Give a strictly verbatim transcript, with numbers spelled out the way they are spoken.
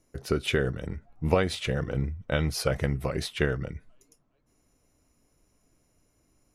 It's a chairman, vice chairman, and second vice chairman.